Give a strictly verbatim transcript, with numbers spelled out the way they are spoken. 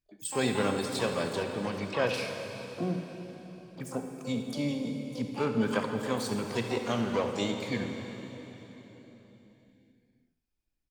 Soit ils veulent investir, bah, directement du cash ou qui font qui qui qui peuvent me faire confiance et me prêter un de leurs véhicules.